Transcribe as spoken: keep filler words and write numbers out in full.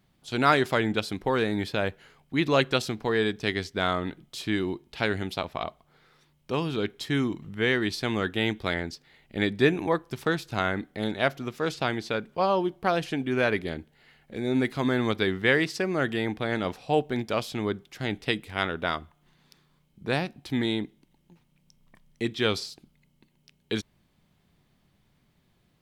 So now you're fighting Dustin Poirier and you say, we'd like Dustin Poirier to take us down to tire himself out. Those are two very similar game plans, and it didn't work the first time, and after the first time you said, well, we probably shouldn't do that again. And then they come in with a very similar game plan of hoping Dustin would try and take Conor down. That, to me, it just